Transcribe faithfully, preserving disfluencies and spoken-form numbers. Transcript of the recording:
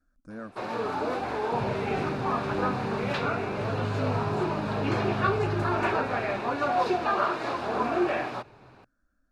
They are following.